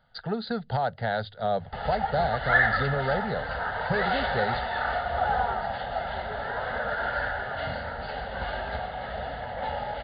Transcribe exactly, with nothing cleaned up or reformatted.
Exclusive podcast of Fight Back on Zoomer Radio. Heard weekdays.